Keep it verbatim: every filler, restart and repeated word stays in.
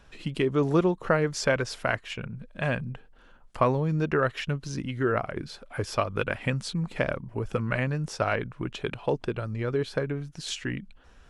He gave a little cry of satisfaction, and, following the direction of his eager eyes, I saw that a hansom cab with a man inside, which had halted on the other side of the street,